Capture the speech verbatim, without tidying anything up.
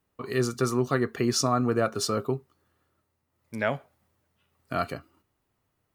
is it? Does it look like a peace sign without the circle? No. Okay.